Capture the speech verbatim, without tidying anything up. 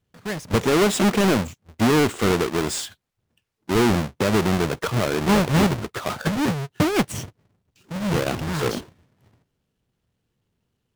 crisp. But there was some kind of deer fur that was really embedded into the car, into oh, the head of the car. Oh, it. Yeah. So.